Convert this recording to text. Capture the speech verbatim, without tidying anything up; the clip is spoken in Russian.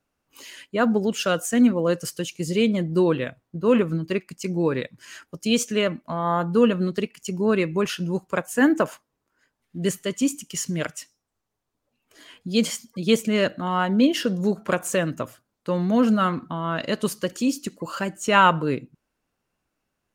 Я бы лучше оценивала это с точки зрения доли, доли внутри категории. Вот если а, доля внутри категории больше двух процентов, без статистики смерть. Если, если а, меньше двух процентов, то можно а, эту статистику хотя бы